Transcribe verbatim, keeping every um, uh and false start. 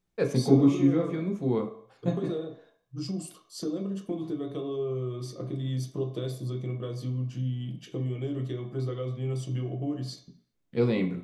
É, sem Você combustível o avião lembra? não voa. Pois é, justo. Você lembra de quando teve aquelas, aqueles protestos aqui no Brasil de, de caminhoneiro, que o preço da gasolina subiu horrores? Eu lembro.